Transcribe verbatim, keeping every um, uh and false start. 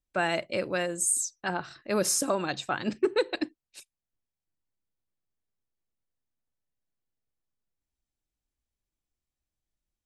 but it was, uh, it was so much fun.